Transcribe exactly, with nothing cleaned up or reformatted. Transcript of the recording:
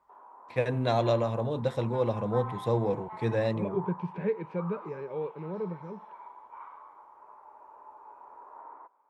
كان على الاهرامات، دخل جوه الاهرامات وصور وكده يعني لا، و... وكانت تستحق تصدق يعني. أو انا مره دخلت